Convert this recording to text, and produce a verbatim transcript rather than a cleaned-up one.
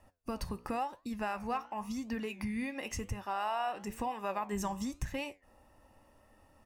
votre corps, il va avoir envie de légumes, et cetera. Des fois, on va avoir des envies très